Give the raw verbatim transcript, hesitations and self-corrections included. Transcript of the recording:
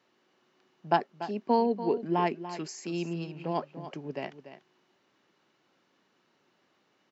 But people would like to see me not do that.